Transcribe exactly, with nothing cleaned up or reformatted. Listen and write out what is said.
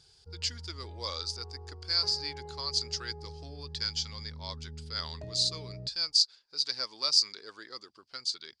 The truth of it was that the capacity to concentrate the whole attention on the object found was so intense as to have lessened every other propensity.